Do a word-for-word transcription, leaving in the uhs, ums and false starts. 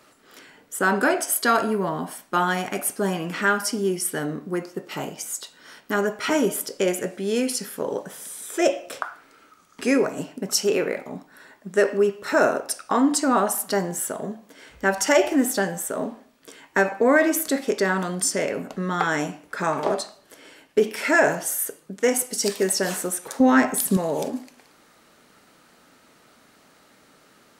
So I'm going to start you off by explaining how to use them with the paste. Now the paste is a beautiful, thick, gooey material that we put onto our stencil. Now I've taken the stencil, I've already stuck it down onto my card because this particular stencil is quite small.